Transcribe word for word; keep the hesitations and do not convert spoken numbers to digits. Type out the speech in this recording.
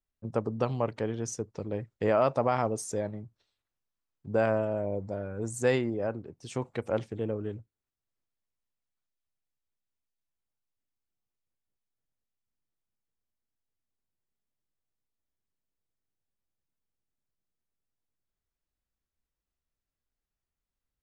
انت بتدمر كارير الست ولا ايه؟ هي اه تبعها بس يعني. ده ده ازاي قال تشك في ألف ليلة وليلة؟